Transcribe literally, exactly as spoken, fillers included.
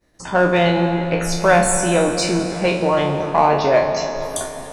Carbon Express C O two pipeline project.